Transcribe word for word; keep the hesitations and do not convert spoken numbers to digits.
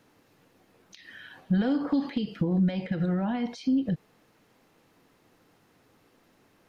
Local people make a variety of